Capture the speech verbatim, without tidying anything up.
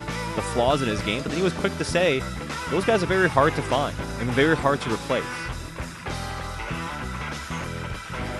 the flaws in his game, but then he was quick to say, those guys are very hard to find and very hard to replace.